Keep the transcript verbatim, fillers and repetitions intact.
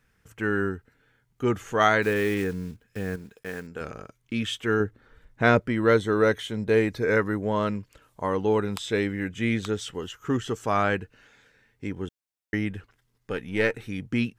After Good Friday and and and uh, Easter, happy Resurrection Day to everyone. Our Lord and Savior Jesus was crucified. He was buried, but yet he beat